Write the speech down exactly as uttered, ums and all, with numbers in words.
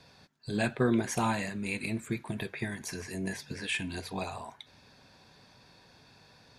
Leper Messiah made infrequent appearances in this position as well.